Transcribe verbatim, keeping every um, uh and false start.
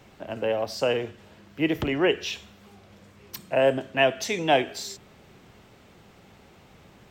and they are so beautifully rich. Um, now, two notes.